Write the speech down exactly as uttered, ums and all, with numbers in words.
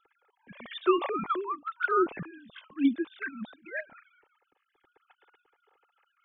If you still don't know what the third is, read the sentence again.